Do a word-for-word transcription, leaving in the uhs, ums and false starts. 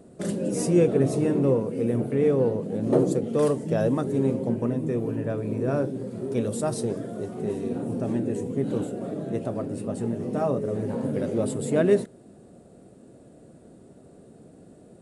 Sigue creciendo el empleo en un sector que además tiene un componente de vulnerabilidad que los hace este, justamente sujetos de esta participación del Estado a través de las cooperativas sociales.